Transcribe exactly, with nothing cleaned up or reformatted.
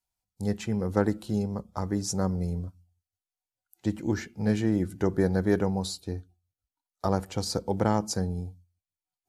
něčím velikým a významným. Vždyť už nežijí v době nevědomosti, ale v čase obrácení.